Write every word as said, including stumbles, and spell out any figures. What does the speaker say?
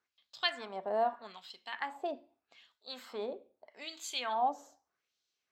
Troisième erreur, on n'en fait pas assez. On fait une séance